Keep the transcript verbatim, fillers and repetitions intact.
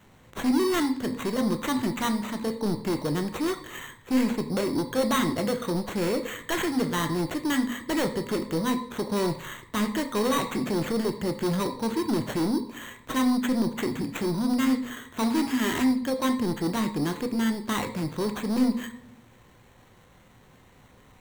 chín mươi lăm, thậm chí là một trăm phần trăm so với cùng kỳ của năm trước. Khi dịch bệnh cơ bản đã được khống chế, các doanh nghiệp và ngành chức năng bắt đầu thực hiện kế hoạch phục hồi, tái cơ cấu lại thị trường du lịch thời kỳ hậu covid mười chín. Trong chuyên mục Chuyện thị trường hôm nay, phóng viên Hà Anh, cơ quan thường trú Đài Tiếng nói Việt Nam tại thành phố Hồ Chí Minh